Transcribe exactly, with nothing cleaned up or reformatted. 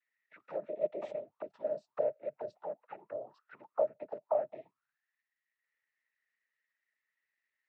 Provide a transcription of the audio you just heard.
Private edition declares that it does not endorse any political party.